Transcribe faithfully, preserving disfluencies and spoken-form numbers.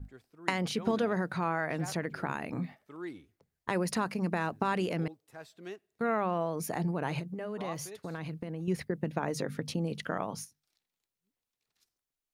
And she pulled over her car and started crying. I was talking about body image, girls, and what I had noticed when I had been a youth group advisor for teenage girls.